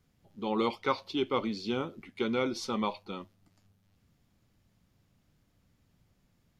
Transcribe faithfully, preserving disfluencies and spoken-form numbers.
dans leur quartier parisien du canal Saint-Martin.